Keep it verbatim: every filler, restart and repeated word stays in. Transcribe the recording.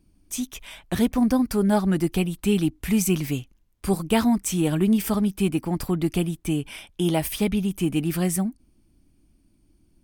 répondant aux normes de qualité les plus élevées. Pour garantir l'uniformité des contrôles de qualité et la fiabilité des livraisons,